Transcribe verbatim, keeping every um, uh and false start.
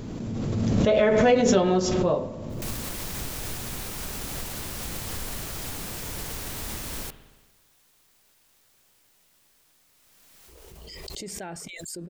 The airplane is almost full. Či sásien sub